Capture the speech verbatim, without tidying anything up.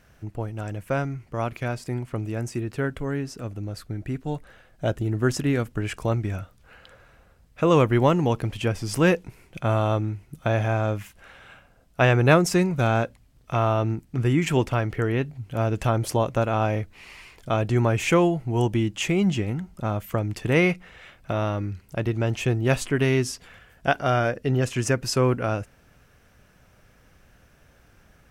one point nine F M, broadcasting from the unceded territories of the Musqueam people at the University of British Columbia. Hello everyone, welcome to Just As Lit. Um, I have, I am announcing that um, the usual time period, uh, the time slot that I uh, do my show will be changing uh, from today. Um, I did mention yesterday's, uh, in yesterday's episode, uh,